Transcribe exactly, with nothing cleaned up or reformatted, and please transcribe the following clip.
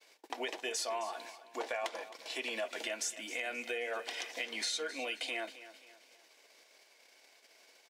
with this on without it hitting up against the end there, and you certainly can't